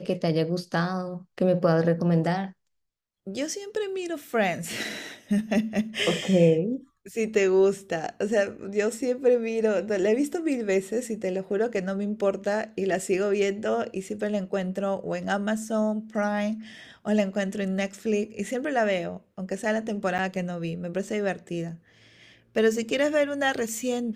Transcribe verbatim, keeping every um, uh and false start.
que te haya gustado, que me puedas recomendar. Yo siempre miro Friends. Ok. Si te gusta. O sea, yo siempre miro, no, la he visto mil veces y te lo juro que no me importa y la sigo viendo y siempre la encuentro o en Amazon Prime o la encuentro en Netflix y siempre la veo, aunque sea la temporada que no vi. Me parece divertida. Pero si quieres ver una reciente,